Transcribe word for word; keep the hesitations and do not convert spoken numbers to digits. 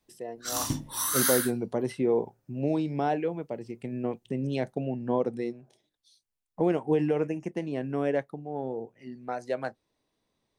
Este año el pabellón me pareció muy malo, me parecía que no tenía como un orden, o bueno, o el orden que tenía no era como el más llamativo.